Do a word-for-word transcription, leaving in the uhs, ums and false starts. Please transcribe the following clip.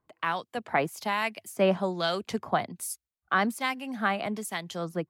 without the price tag, say hello to Quince. I'm snagging high-end essentials like